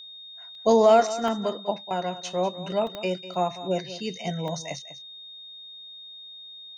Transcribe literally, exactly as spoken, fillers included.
A large number of paratroop drop aircraft were hit and lost at sea.